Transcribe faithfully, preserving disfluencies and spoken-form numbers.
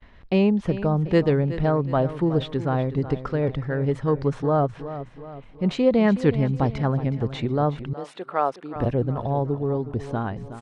Ames had gone thither impelled by a foolish desire to declare to her his hopeless love, and she had answered him by telling him that she loved Mister Crosbie better than all the world besides.